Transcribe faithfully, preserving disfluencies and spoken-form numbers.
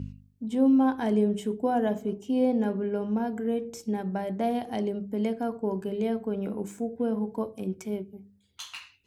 Juma alimchukua rafikiye na Bulo Margaret na baadaye alimpeleka kuogelea kwenye ufukwe huko Entebbe.